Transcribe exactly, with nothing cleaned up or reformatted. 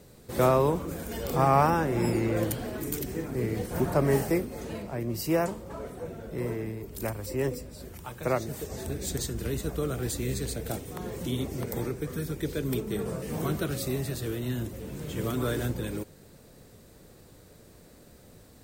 A eh, eh, justamente a iniciar eh, las residencias. Acá se, se centraliza todas las residencias acá. Y con respecto a eso, ¿qué permite? ¿Cuántas residencias se venían llevando adelante en el lugar?